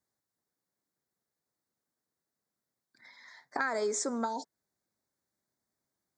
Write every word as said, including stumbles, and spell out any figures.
Cara, isso mar